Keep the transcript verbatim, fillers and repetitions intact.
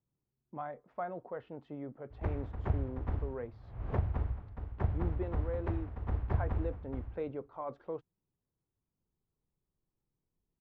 My final question to you pertains to the race. You've been really tight-lipped and you've played your cards close